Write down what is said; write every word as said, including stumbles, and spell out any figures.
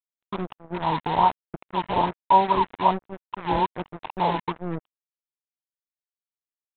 What is the real idea? The snowball always wants us to work as a small business.